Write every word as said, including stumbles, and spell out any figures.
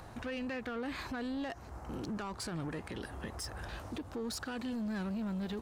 Trained ആയിട്ടുള്ള നല്ല ഡോഗ്സാണ് ഇവിടെയൊക്കെ ഉള്ളത് പെറ്റ്സ്. ഒരു പോസ്റ്റ് കാർഡിൽ നിന്ന് ഇറങ്ങി വന്നൊരു